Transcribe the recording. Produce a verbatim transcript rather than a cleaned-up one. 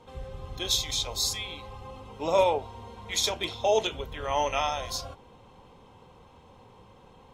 This you shall see. Lo, you shall behold it with your own eyes.